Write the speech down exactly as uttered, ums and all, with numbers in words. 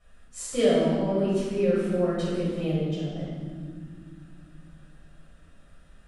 Still, only three or four took advantage of it.